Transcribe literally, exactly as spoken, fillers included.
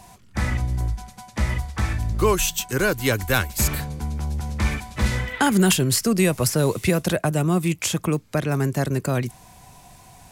Gość Radia Gdańsk. A w naszym studio poseł Piotr Adamowicz, Klub Parlamentarny Koalicja